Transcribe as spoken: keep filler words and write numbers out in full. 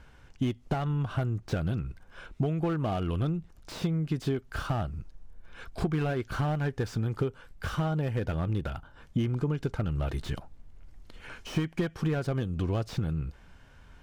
이 땀 한자는 몽골 말로는 칭기즈 칸, 쿠빌라이 칸 할 때 쓰는 그 칸에 해당합니다. 임금을 뜻하는 말이죠. 쉽게 풀이하자면 누르하치는